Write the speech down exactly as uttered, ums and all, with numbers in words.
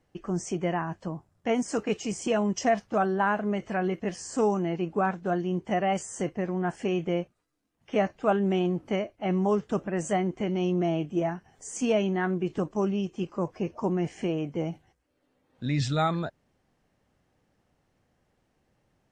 considerato. Penso che ci sia un certo allarme tra le persone riguardo all'interesse per una fede che attualmente è molto presente nei media, sia in ambito politico che come fede. L'Islam